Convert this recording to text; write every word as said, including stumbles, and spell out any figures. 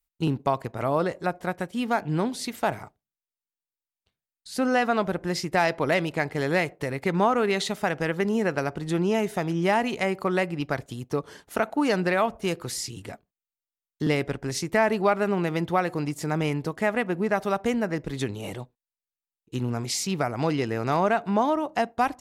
In poche parole, la trattativa non si farà. Sollevano perplessità e polemica anche le lettere che Moro riesce a fare pervenire dalla prigionia ai familiari e ai colleghi di partito, fra cui Andreotti e Cossiga. Le perplessità riguardano un eventuale condizionamento che avrebbe guidato la penna del prigioniero. In una missiva alla moglie Leonora, Moro è particolarmente